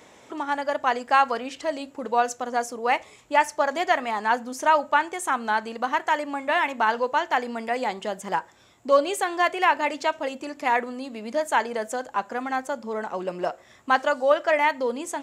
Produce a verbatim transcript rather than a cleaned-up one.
महानगरपालिका वरिष्ठ league football स्पर्धा सुरू आहे। या स्पर्धेदरम्यान आज दुसरा उपांत्य सामना दिलबहार तालीम मंडळ आणि बालगोपाल तालीम मंडळ यांच्यात झाला। दोन्ही संघातील आघाडीच्या फळीतील खेळाडूंनी विविध चाली रचत आक्रमणाचं धोरण अवलंबलं, मात्र गोल करण्यात दोन्ही